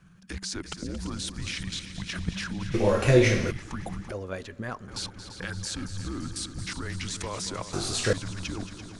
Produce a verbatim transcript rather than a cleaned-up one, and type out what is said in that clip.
except all those species which habitually or occasionally frequent elevated mountains, and certain birds which range as far south as the Strait of Magellan.